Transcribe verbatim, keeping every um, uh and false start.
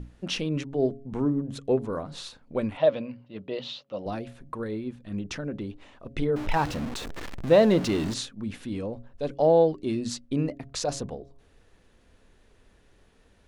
unchangeable broods over us, when heaven, the abyss, the life, grave, and eternity appear patent, then it is, we feel, that all is inaccessible.